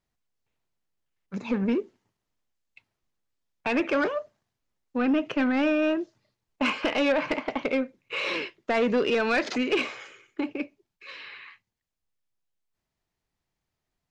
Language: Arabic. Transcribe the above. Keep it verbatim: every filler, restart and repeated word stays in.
بتحبيه؟ انا كمان. وانا كمان. ايوه. ايوه. تعالي دوقي يا مرتي.